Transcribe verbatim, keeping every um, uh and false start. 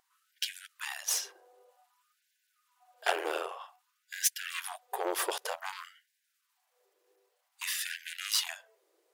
qui vous pèse. Alors, installez-vous confortablement et fermez les yeux.